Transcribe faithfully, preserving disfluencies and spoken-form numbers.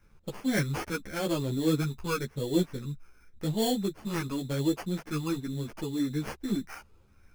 A friend stepped out on the northern portico with him to hold the candle by which Mister Lincoln was to lead his speech.